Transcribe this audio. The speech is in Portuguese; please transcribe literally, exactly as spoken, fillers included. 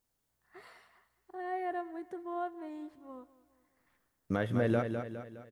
Ai, era muito boa mesmo. Mas melhor,